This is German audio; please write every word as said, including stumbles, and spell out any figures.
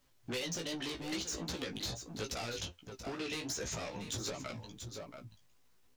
Wer in seinem Leben nichts unternimmt, wird alt, ohne Lebenserfahrung zu sammeln.